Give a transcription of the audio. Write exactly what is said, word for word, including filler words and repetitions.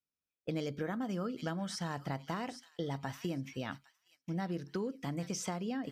En el programa de hoy vamos a tratar la paciencia, una virtud tan necesaria y